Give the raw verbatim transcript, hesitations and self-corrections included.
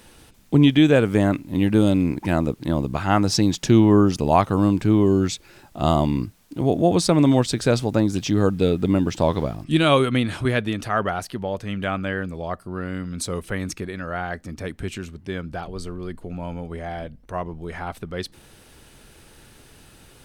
When you do that event and you're doing kind of the, you know, the behind the scenes tours, the locker room tours, um, what, what was some of the more successful things that you heard the, the members talk about? You know, I mean, we had the entire basketball team down there in the locker room, and so fans could interact and take pictures with them. That was a really cool moment. We had probably half the baseball